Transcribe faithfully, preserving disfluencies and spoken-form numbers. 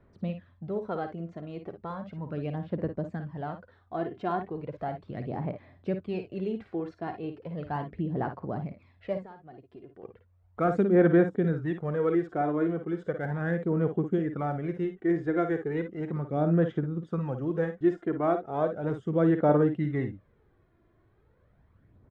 इसमें दो खवातीन समेत पाँच मुबैना शिद्दत पसंद हलाक और चार को गिरफ्तार किया गया है, जबकि एलीट फोर्स का एक एहलकार भी हलाक हुआ है। शहजाद मलिक की रिपोर्ट। कासिम एयरबेस के नजदीक होने वाली इस कार्रवाई में पुलिस का कहना है कि उन्हें खुफिया इतला मिली थी कि इस जगह के करीब एक मकान में शिद्दत पसंद मौजूद है, जिसके बाद आज अलग सुबह ये कार्रवाई की गई।